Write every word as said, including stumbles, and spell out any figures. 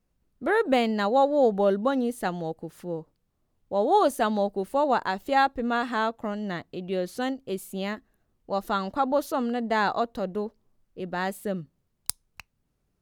Bere bɛn na wɔwoo bɔɔlobɔni Samuel Kufuor? Wɔwoo Samuel Kufuor wɔ afe apem aha akron na aduɔson asia wɔ Fankwa bosom no da a ɔtɔ do ebiasa mu.